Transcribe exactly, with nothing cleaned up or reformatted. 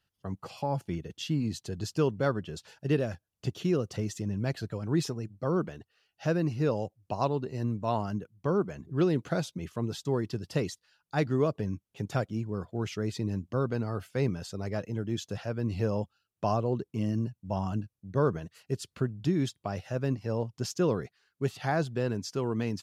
from coffee to cheese to distilled beverages. I did a tequila tasting in Mexico and recently bourbon. Heaven Hill Bottled in Bond bourbon really impressed me from the story to the taste. I grew up in Kentucky where horse racing and bourbon are famous, and I got introduced to Heaven Hill Bottled in Bond bourbon. It's produced by Heaven Hill Distillery, which has been and still remains